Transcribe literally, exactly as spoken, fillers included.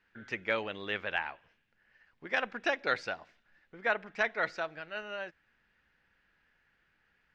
to go and live it out. We got to protect ourselves. We've got to protect ourselves and go, no, no, no.